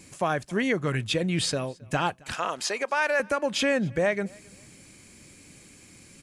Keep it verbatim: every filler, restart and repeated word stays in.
five three or go to genucel dot com. Say goodbye to that double chin, bagging.